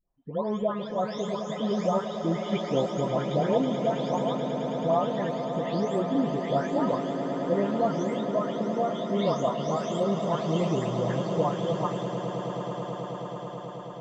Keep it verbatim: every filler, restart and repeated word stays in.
O yüzden başka bir kısmı daha değişik noktalar. Ben o yüzden ama yarın taşını öldürmeyecekler ama en azından benim başlığımda suyla bak. Başlığımın başlığına geliyor yani. Başlığına bak.